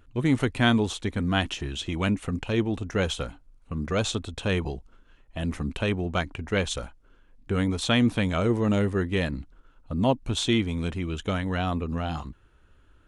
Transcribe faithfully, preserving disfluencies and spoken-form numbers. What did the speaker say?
Looking for candlestick and matches, he went from table to dresser, from dresser to table, and from table back to dresser, doing the same thing over and over again, and not perceiving that he was going round and round.